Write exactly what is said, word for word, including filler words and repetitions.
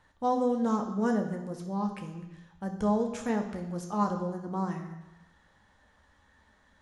Although not one of them was walking, a dull trampling was audible in the mire.